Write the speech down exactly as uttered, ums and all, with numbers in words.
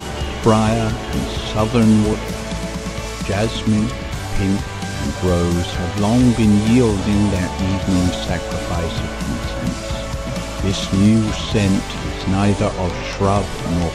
Briar and southernwood, jasmine, pink and rose have long been yielding their evening sacrifice of incense. This new scent is neither of shrub nor